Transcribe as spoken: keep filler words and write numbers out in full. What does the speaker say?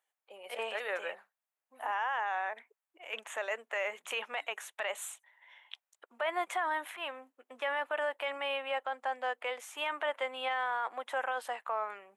En ese este, estoy, bebé. Ah, excelente. Chisme express. Bueno, chao, en fin. Yo me acuerdo que él me vivía contando que él siempre tenía muchos roces con